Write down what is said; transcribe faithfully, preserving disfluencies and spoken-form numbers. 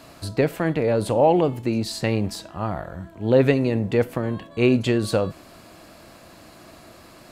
As different as all of these saints are, living in different ages of